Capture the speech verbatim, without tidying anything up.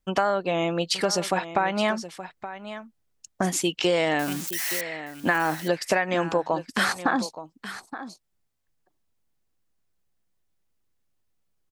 contado que mi chico se fue a España, así que Así que nada, lo extraño un nada, lo poco. extraño un poco.